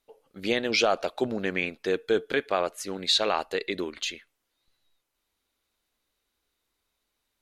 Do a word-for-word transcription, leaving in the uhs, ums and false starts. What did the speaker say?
Viene usata comunemente per preparazioni salate e dolci.